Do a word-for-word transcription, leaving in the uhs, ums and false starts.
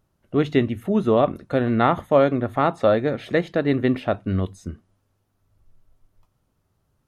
Durch den Diffusor können nachfolgende Fahrzeuge schlechter den Windschatten nutzen.